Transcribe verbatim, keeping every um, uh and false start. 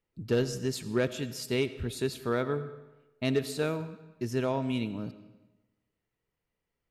Does this wretched state persist forever? And if so, is it all meaningless?